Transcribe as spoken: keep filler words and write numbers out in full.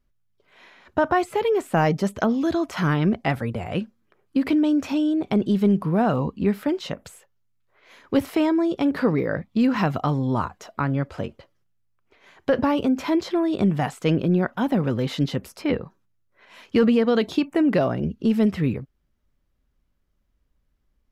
But by setting aside just a little time every day, you can maintain and even grow your friendships. With family and career, you have a lot on your plate. But by intentionally investing in your other relationships too, you'll be able to keep them going even through your